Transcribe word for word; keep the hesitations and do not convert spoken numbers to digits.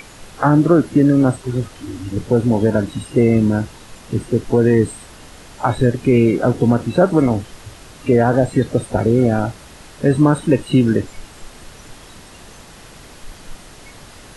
Android tiene unas cosas que le puedes mover al sistema, este, puedes hacer que automatizar, bueno, que haga ciertas tareas, es más flexible.